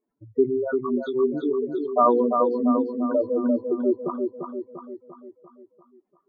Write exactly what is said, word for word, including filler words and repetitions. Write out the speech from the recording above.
Power, power, power, power, power, power, power, power, power, power, power, power.